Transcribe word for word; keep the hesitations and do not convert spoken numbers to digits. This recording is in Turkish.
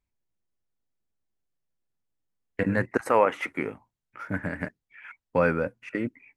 Cennette savaş çıkıyor. Vay be. Şey,